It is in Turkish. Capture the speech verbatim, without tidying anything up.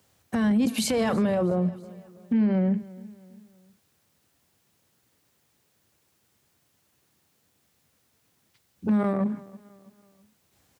Ha, hiçbir şey yapmayalım. Hmm. Ha.